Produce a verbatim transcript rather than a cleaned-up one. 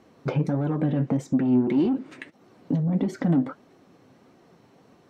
take a little bit of this beauty, and we're just going to